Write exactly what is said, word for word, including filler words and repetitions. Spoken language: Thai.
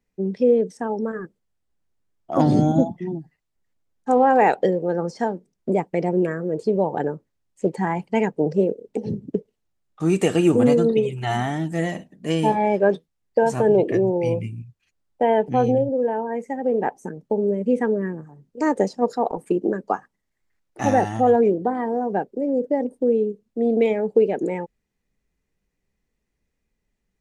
กรุงเทพเศร้ามาก อ๋อ เพราะว่าแบบเออเราชอบอยากไปดำน้ำเหมือนที่บอกอะเนาะสุดท้ายได้กลับกรุงเทพ เฮ้ยแต่ก็อยู่ อืมาได้ตั้งปีนึงนะมก็ได้ได้ใช่ก็ก็สซับบรรยากาศนุกอยู่ปีหนึ่งแต่พออืมนึกดูแล้วไอ้ถ้าเป็นแบบสังคมในที่ทำงานอะค่ะน่าจะชอบเข้าออฟฟิศมากกว่าเพอ่ราะแบบพอเราาอยู่บ้านแล้วเราแบบไม่มีเพื่อนคุยมีแมวคุยกับแมว